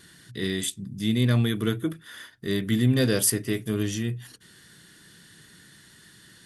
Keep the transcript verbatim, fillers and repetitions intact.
E, işte dine inanmayı bırakıp e, bilim ne derse, teknoloji